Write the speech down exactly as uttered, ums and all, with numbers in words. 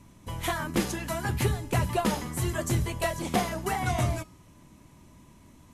한 빛을 건너 큰 각오 쓰러질 때까지 해외